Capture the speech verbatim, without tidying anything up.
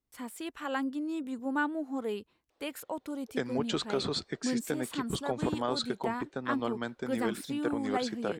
सासे फालांगिनि बिगुमा महरै, टेक्स अथ'रिटिफोरनिफ्राय मोनसे सानस्लाबै अडिटआ आंखौ गोजांस्रिउलायहोयो।